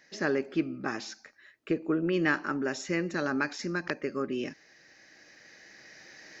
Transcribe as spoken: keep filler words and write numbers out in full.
a l'equip basc, que culmina amb l'ascens a la màxima categoria.